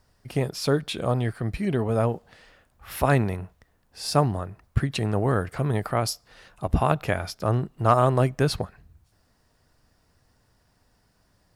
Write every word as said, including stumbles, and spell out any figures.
You can't search on your computer without finding someone preaching the word, coming across a podcast, un- not unlike this one.